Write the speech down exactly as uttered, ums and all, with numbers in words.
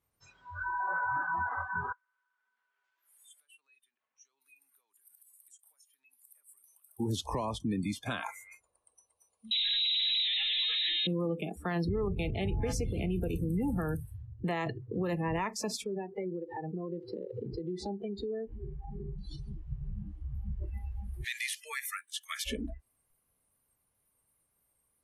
Who has crossed Mindy's path. We were looking at friends. We were looking at any, basically anybody who knew her that would have had access to her that day, would have had a motive to, to do something to her. Mindy's boyfriend is questioned.